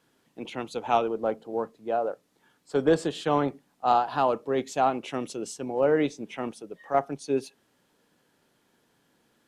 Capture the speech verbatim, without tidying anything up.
in terms of how they would like to work together. So this is showing uh, how it breaks out in terms of the similarities, in terms of the preferences.